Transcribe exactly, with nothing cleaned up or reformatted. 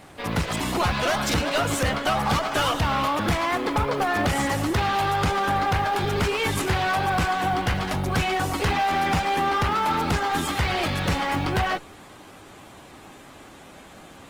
quattro, cinque, sette, otto.